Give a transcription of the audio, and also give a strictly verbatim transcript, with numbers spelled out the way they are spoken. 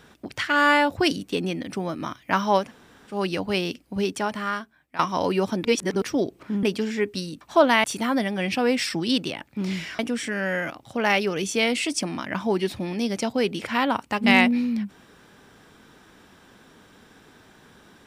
他会一点点的中文嘛，然后之后也会我会教他，然后有很多学习的处，那、嗯、就是比后来其他的人跟人稍微熟一点。嗯，就是后来有了一些事情嘛，然后我就从那个教会离开了，大概、嗯